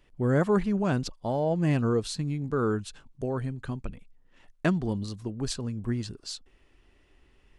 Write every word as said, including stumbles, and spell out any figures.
Wherever he went, all manner of singing birds bore him company, emblems of the whistling breezes.